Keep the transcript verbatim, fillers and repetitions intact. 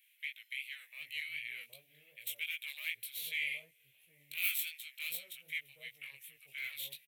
me to be here among you, and it's been a delight to see dozens and dozens of people we've known for the past